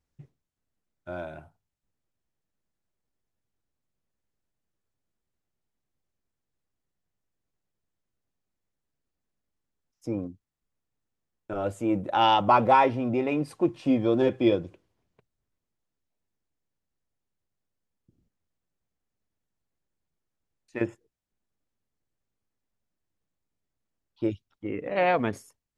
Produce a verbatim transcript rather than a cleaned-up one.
É. Sim. Então, assim, a bagagem dele é indiscutível, né, Pedro? Cês- que- que- É, mas